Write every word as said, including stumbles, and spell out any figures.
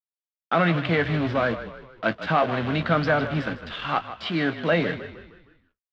I don't even care if he was like a top, when, when he comes out, if he's a top tier player.